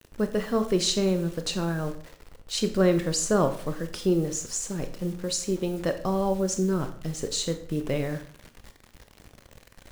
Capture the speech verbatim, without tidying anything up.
With the healthy shame of a child, she blamed herself for her keenness of sight in perceiving that all was not as it should be there.